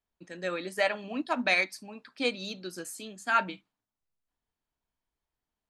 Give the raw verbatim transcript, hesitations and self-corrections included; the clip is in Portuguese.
entendeu? Eles eram muito abertos, muito queridos, assim, sabe?